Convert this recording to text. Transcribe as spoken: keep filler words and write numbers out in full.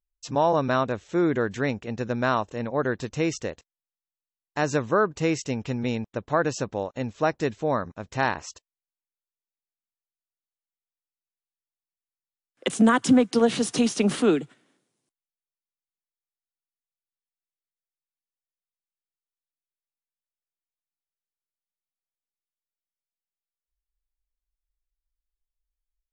small amount of food or drink into the mouth in order to taste it. As a verb, tasting can mean the participle inflected form of tast. It's not to make delicious tasting food.